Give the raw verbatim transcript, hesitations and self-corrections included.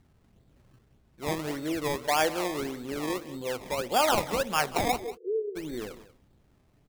When we read our Bible, we read it and we'll say, well, how good my God is to you.